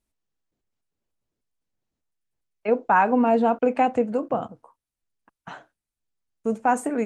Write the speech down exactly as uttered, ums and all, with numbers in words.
Eu pago mais no aplicativo do banco. Tudo facilita.